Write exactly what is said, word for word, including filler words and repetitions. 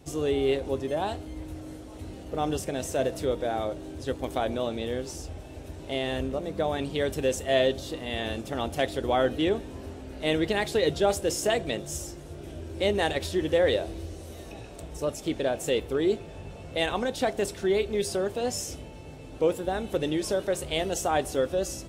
Easily we'll do that, but I'm just gonna set it to about zero point five millimeters. And let me go in here to this edge and turn on textured wired view. And we can actually adjust the segments in that extruded area. So let's keep it at, say, three. And I'm gonna check this create new surface, both of them, for the new surface and the side surface.